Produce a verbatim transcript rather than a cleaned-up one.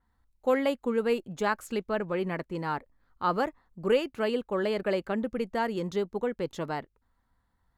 கொள்ளைக் குழுவை jack slipper வழிநடத்தினார், அவர் great ரயில் கொள்ளையர்களைக் கண்டுபிடித்தார் என்று புகழ் பெற்றவர்.